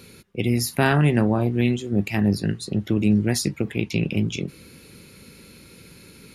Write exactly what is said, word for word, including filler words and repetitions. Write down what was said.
It is found in a wide range of mechanisms, including reciprocating engines.